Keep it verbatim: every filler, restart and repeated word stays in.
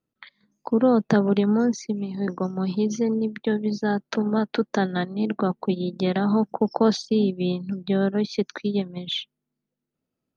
Kurota buri munsi imihigo muhize nibyo bizatuma tutananirwa kuyigeraho kuko si ibintu byoroshye twiyemeje